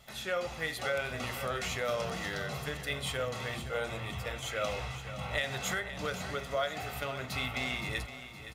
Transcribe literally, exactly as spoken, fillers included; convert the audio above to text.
show pays better than your first show, your fifteenth show pays better than your tenth show. And the trick with, with writing for film and T V is